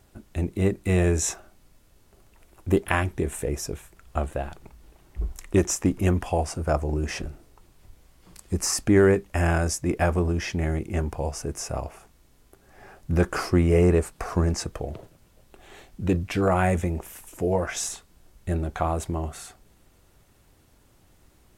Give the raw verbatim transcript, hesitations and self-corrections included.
And it is the active face of, of that. It's the impulse of evolution. It's spirit as the evolutionary impulse itself. The creative principle. The driving force in the cosmos.